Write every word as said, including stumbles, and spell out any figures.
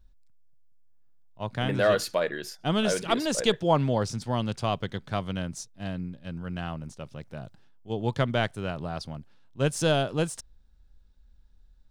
All kinds. I mean, there of, are spiders. I'm gonna I'm gonna skip one more since we're on the topic of covenants and and renown and stuff like that. We'll we'll come back to that last one. Let's uh let's.